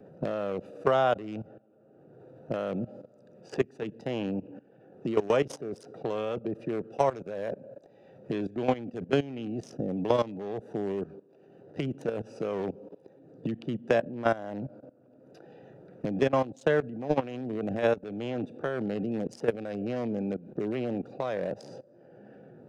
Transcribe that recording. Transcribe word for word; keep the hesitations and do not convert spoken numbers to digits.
uh, Friday, um, six eighteen, the Oasis Club, if you're a part of that, is going to Booney's in Blumville for pizza, so you keep that in mind. And then on Saturday morning, we're going to have the men's prayer meeting at seven a.m. in the Berean class.